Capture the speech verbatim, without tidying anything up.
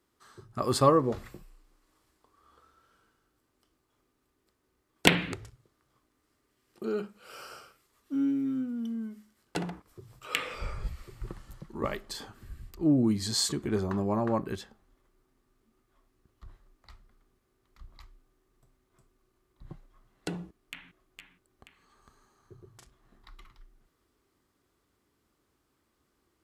That was horrible. Right. Oh, he's as snookered as on the one I wanted.